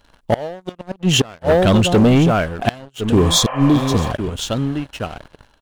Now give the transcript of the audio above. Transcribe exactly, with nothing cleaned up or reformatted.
All that I desire comes to me as to a sunny child.